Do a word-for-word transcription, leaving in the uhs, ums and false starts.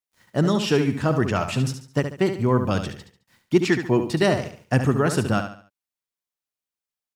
And they'll show you coverage options that fit your budget. Get your quote today at Progressive dot com.